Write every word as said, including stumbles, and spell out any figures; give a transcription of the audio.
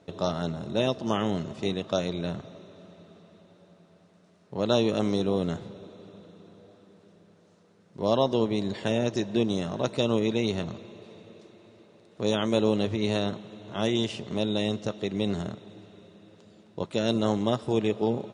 لقاءنا، لا يطمعون في لقاء الله ولا يؤملونه، ورضوا بالحياة الدنيا، ركنوا إليها ويعملون فيها عيش من لا ينتقل منها، وكأنهم ما خلقوا